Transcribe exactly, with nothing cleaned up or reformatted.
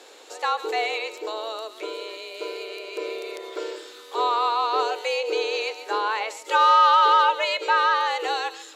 How faithful be, all beneath thy starry banner.